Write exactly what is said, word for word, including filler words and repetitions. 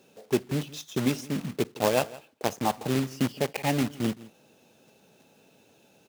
behauptet nichts zu wissen und beteuert, dass Natalie sicher keinen Krieg